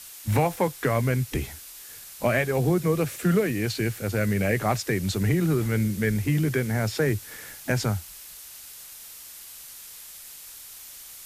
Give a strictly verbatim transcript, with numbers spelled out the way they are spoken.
Hvorfor gør man det? Og er det overhovedet noget, der fylder i S F? Altså, jeg mener ikke retsstaten som helhed, men, men hele den her sag. Altså,